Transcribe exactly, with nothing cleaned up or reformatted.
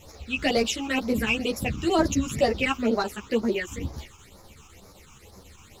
ये कलेक्शन में आप डिजाइन देख सकते हो और चूज करके आप मंगवा सकते हो भैया से।